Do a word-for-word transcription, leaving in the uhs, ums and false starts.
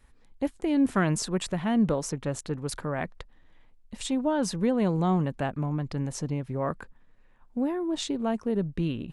If the inference which the handbill suggested was correct, if she was really alone at that moment in the city of York, where was she likely to be?